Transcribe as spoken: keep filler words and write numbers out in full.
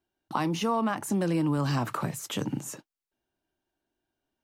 I'm sure Maximilian will have questions.